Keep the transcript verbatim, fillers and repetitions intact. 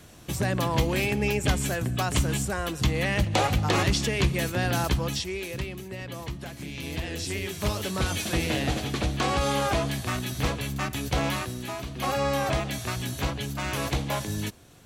Zemou iný zase v pase sám znie, a ešte ich je veľa pod šírim nebom, taký je život mafie.